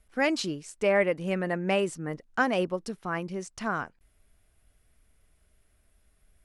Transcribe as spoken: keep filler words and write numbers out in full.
Frenchie stared at him in amazement, unable to find his tongue.